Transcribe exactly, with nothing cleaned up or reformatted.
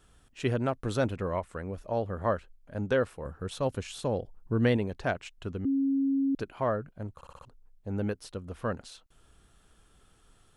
She had not presented her offering with all her heart, and therefore her selfish soul, remaining attached to the it hard and in the midst of the furnace.